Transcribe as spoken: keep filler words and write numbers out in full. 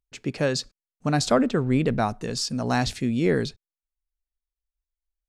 because when I started to read about this in the last few years,